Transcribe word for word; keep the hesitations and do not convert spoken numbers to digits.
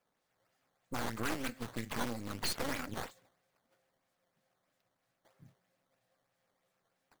My agreement with the gentleman stands.